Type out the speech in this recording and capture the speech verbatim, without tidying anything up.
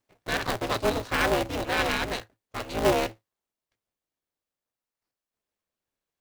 นะขอขอโทษลูกค้าเลยที่อยู่หน้าร้านเนี่ยฝั่งนี้เลย